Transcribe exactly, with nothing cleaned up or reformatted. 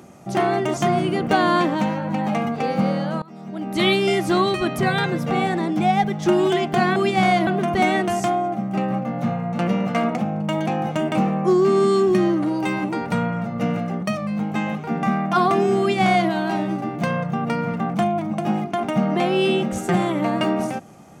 Time to say goodbye, yeah. When day is over, time is spent, I never truly die, oh yeah, on the fence. Ooh, oh yeah, makes sense.